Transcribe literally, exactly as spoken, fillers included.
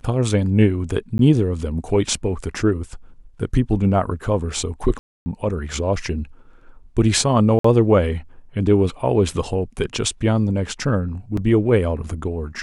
Tarzan knew that neither of them quite spoke the truth, that people do not recover so quickly from utter exhaustion, but he saw no other way, and there was always the hope that just beyond the next turn would be a way out of the gorge.